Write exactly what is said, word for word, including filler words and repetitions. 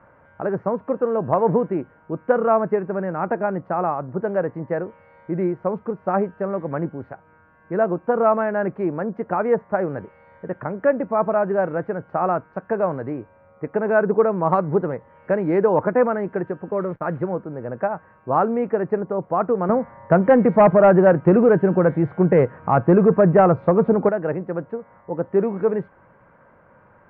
అలాగే సంస్కృతంలో భవభూతి ఉత్తర రామచరితం అనే నాటకాన్ని చాలా అద్భుతంగా రచించారు. ఇది సంస్కృత సాహిత్యంలో ఒక మణిపూస. ఇలాగ ఉత్తర రామాయణానికి మంచి కావ్యస్థాయి ఉన్నది. అయితే కంకంటి పాపరాజు గారి రచన చాలా చక్కగా ఉన్నది. తిక్కన గారిది కూడా మహాద్భుతమే. కానీ ఏదో ఒకటే మనం ఇక్కడ చెప్పుకోవడం సాధ్యమవుతుంది కనుక వాల్మీకి రచనతో పాటు మనం కంకంటి పాపరాజు గారి తెలుగు రచన కూడా తీసుకుంటే ఆ తెలుగు పద్యాల సొగసును కూడా గ్రహించవచ్చు. ఒక తెలుగు కవిని